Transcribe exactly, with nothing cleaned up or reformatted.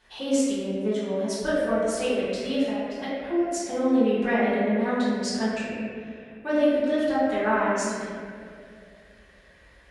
hasty individual has put forth a statement to the effect that poets could only be bred in a mountainous country, where they could lift up their eyes to